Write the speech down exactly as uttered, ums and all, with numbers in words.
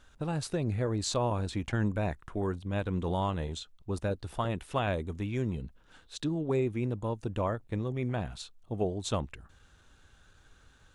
The last thing Harry saw as he turned back towards Madame Delaunay's was that defiant flag of the Union, still waving above the dark and looming mass of Old Sumter.